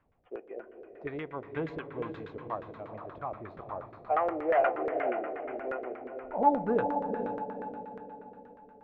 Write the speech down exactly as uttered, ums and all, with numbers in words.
Good, yeah. Did he ever visit Rosie's apartment? I mean, the Tapia's apartment? Um, yeah, I believe he, he went with... Hold this.